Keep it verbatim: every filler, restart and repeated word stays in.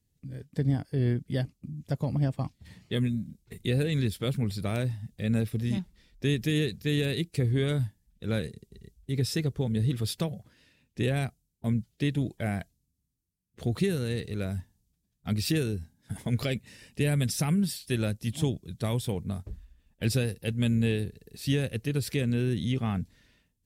den her, øh, ja, der kommer herfra. Jamen, jeg havde egentlig et spørgsmål til dig, Anna, fordi ja. det, det, det, jeg ikke kan høre, eller ikke er sikker på, om jeg helt forstår, det er, om det, du er provokeret af, eller engageret omkring, det er, at man sammenstiller de to ja. dagsordner. Altså, at man øh, siger, at det, der sker nede i Iran,